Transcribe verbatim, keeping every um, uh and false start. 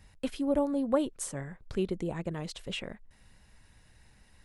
"If you would only wait, sir," pleaded the agonized Fisher.